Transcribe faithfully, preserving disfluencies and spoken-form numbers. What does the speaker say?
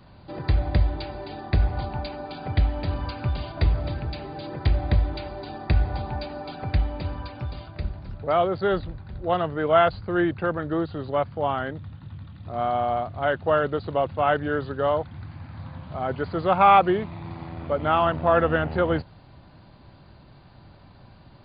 Well, this is one of the last three Turbine Gooses left flying. Uh, I acquired this about five years ago, uh, just as a hobby, but now I'm part of Antilles.